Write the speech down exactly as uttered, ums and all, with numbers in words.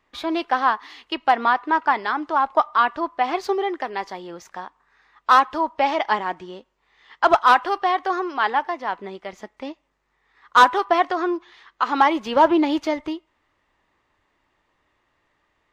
शिष्य ने कहा कि परमात्मा का नाम तो आपको आठों पहर सुमिरन करना चाहिए, उसका आठों पहर आराधिए। अब आठों पहर तो हम माला का जाप नहीं कर सकते, आठों पहर तो हम हमारी जीवा भी नहीं चलती।